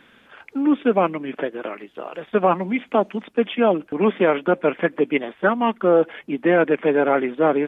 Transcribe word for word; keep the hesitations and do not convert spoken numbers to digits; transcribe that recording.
nu se va numi federalizare, se va numi statut special. Rusia își dă perfect de bine seama că ideea de federalizare